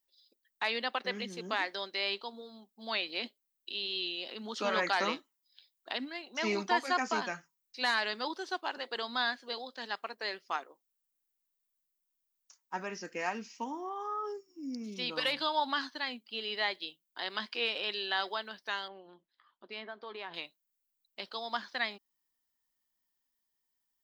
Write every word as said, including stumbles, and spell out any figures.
Hay una parte Ujú. principal donde hay como un muelle y, y muchos locales. Correcto. A mí me, me Sí, un gusta poco en esa parte, casita. claro, a mí me gusta esa parte, pero más me gusta es la parte del faro. A ver, eso queda al Sí, pero hay fondo. como más tranquilidad allí. Además que el agua no es tan, no tiene tanto oleaje. Es como más tranquilo.